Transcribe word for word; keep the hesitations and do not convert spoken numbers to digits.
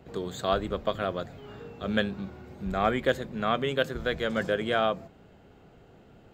तो साथ ही पापा खड़ा हुआ था। अब मैं ना भी कर सक ना भी नहीं कर सकता कि मैं डर गया।